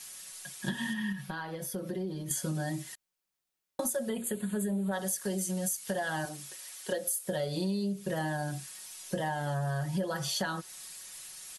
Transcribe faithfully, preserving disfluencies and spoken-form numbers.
Ai, é sobre isso, né? Bom saber que você tá fazendo várias coisinhas pra, pra distrair, pra, pra relaxar.